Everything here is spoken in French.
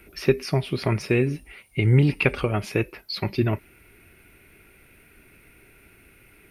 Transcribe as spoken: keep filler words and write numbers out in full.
sept cent soixante-seize et mille quatre-vingt-sept sont identiques.